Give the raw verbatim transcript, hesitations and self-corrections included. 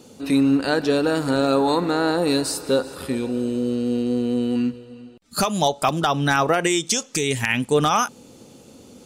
Không một cộng đồng nào ra đi trước kỳ hạn của nó.